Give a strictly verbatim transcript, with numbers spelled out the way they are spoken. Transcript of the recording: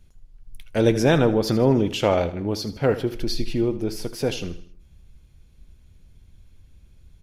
Alexander was an only child and it was imperative to secure the succession.